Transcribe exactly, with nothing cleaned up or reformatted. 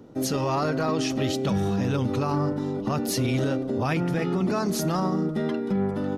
Zur Waldau spricht doch hell und klar, hat Ziele weit weg und ganz nah.